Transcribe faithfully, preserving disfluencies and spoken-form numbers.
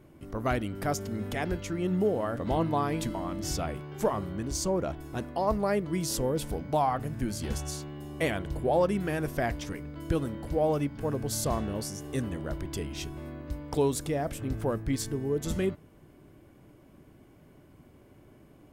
providing custom cabinetry and more from online to on-site. From Minnesota, an online resource for log enthusiasts. And Quality Manufacturing, building quality portable sawmills is in their reputation. Closed captioning for A Piece of the Woods was made